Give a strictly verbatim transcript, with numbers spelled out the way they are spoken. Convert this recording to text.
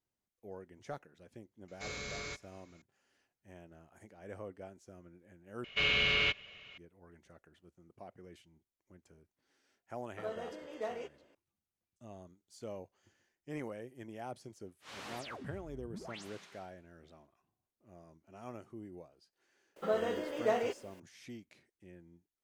Oregon chuckers. I think Nevada had gotten some, and and uh, I think Idaho had gotten some, and, and everybody get Oregon chuckers, but then the population went to hell in a handbasket. Um, so anyway, in the absence of, of not, apparently there was some rich guy in Arizona, um, and I don't know who he was. He was friends with some sheik in